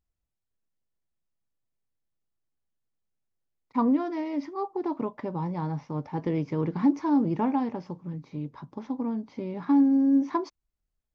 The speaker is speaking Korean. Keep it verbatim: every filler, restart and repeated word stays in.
작년에 생각보다 그렇게 많이 안 왔어. 다들 이제 우리가 한참 일할 나이라서 그런지 바빠서 그런지 한 삼,